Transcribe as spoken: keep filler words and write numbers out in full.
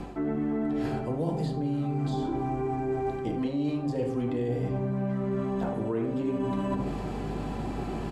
And what this means, it means every day that ringing